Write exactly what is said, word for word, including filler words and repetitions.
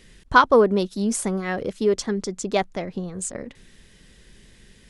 Papa would make you sing out if you attempted to get there, he answered.